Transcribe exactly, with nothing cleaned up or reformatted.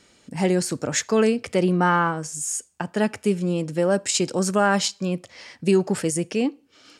Heliosu pro školy, který má zatraktivnit, vylepšit, ozvláštnit výuku fyziky.